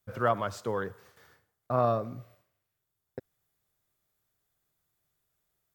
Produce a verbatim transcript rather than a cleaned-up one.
throughout my story. Um,